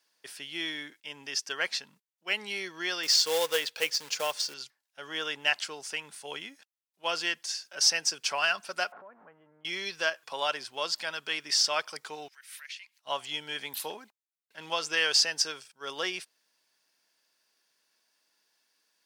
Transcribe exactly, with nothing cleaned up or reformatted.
for you in this direction. When you really saw these peaks and troughs as a really natural thing for you, was it a sense of triumph at that point when you knew that Pilates was going to be this cyclical refreshing of you moving forward? And was there a sense of relief?